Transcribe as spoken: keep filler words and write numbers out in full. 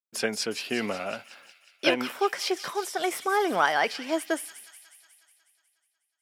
sense of humour. Yeah, well, because she's constantly smiling, right? Like she has this